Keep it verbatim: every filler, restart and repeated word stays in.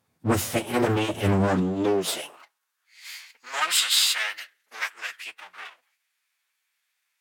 with the enemy and we're losing. Moses said, "Let my people go."